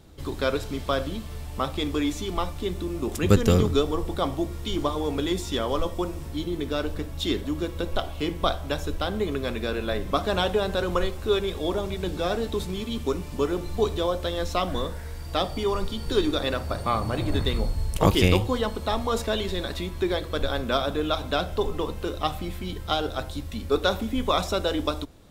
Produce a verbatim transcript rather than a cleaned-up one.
Ikutkan resmi padi, makin berisi makin tunduk. Mereka Betul. Ini juga merupakan bukti bahawa Malaysia walaupun ini negara kecil juga tetap hebat dan setanding dengan negara lain. Bahkan ada antara mereka ni orang di negara tu sendiri pun berebut jawatan yang sama, tapi orang kita juga yang dapat. Ha, mari kita tengok. Okey, okay. Tokoh yang pertama sekali saya nak ceritakan kepada anda adalah Datuk Doktor Afifi Al-Akiti. Doktor Afifi berasal dari Batu